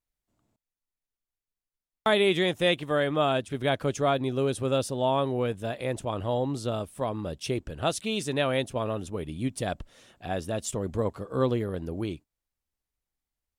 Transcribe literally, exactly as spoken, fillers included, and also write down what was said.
All right, Adrian, thank you very much. We've got Coach Rodney Lewis with us along with uh, Antoine Holmes uh, from uh, Chapin Huskies, and now Antoine on his way to U T E P as that story broke earlier in the week.